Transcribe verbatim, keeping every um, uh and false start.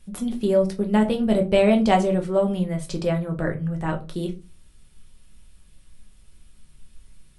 and fields were nothing but a barren desert of loneliness to Daniel Burton without Keith.